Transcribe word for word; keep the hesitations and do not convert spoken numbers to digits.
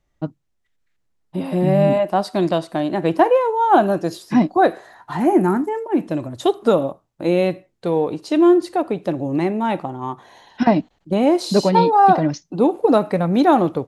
あ、へうん、え、確かに確かに。なんかイタリアは、なんてすっはい。ごい、あれ、何年前に行ったのかな、ちょっと、えーっと、一番近く行ったのごねんまえかな。はい。列車どこに行かれまは、した？どこだっけな、ミラノと